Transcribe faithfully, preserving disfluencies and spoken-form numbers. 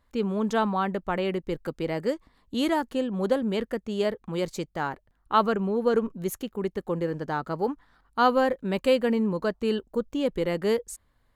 மூன்றாம் ஆண்டு படையெடுப்பிற்குப் பிறகு, ஈராக்கில் முதல் மேற்கத்தியர் முயற்சித்தார், அவர் மூவரும் விஸ்கி குடித்துக் கொண்டிருந்ததாகவும், அவர் மெக்கைகனின் முகத்தில் குத்திய பிறகு.